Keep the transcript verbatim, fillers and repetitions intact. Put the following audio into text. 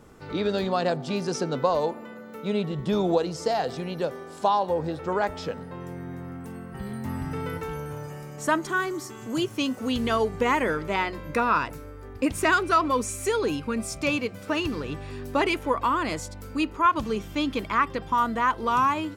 Even though you might have Jesus in the boat, you need to do what he says. You need to follow his direction. Sometimes we think we know better than God. It sounds almost silly when stated plainly, but if we're honest, we probably think and act upon that lie